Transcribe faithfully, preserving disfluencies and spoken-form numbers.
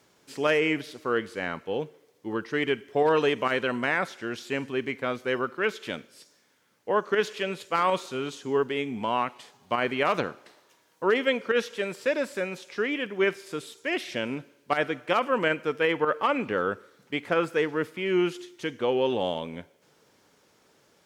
Slaves, for example, who were treated poorly by their masters simply because they were Christians, or Christian spouses who were being mocked by the other, or even Christian citizens treated with suspicion by the government that they were under because they refused to go along.